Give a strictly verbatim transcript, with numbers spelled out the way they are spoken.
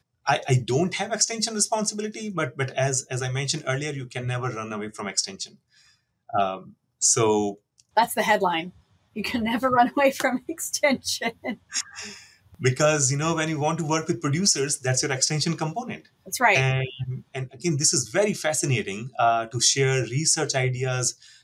I, I don't have extension responsibility, but but as as I mentioned earlier, you can never run away from extension. Um, so that's the headline. You can never run away from extension. Because, you know, when you want to work with producers, that's your extension component. That's right. And, and again, this is very fascinating uh, to share research ideas